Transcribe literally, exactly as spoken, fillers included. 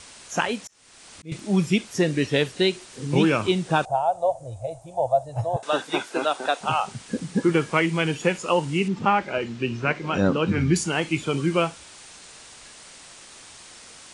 Zeit mit U siebzehn beschäftigt, nicht oh ja. in Katar, noch nicht. Hey Timo, was ist los? Was fliegst du nach Katar? Du, das frage ich meine Chefs auch jeden Tag eigentlich. Ich sage immer, ja. Leute, wir müssen eigentlich schon rüber.